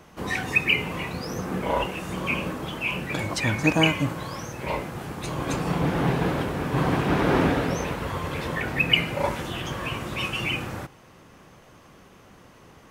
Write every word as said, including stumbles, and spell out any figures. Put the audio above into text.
Kencang serak.